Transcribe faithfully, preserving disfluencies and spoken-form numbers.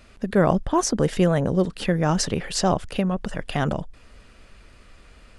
The girl, possibly feeling a little curiosity herself, came up with her candle.